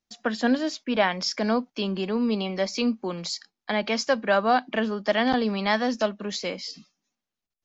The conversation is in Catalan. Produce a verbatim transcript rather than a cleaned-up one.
Les persones aspirants que no obtinguin un mínim de cinc punts en aquesta prova resultaran eliminades del procés.